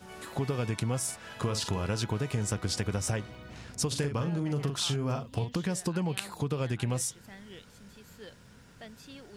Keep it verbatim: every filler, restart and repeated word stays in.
聞くことができます。詳しくはラジコで検索してください。そして番組の特集はポッドキャストでも聞くことができます。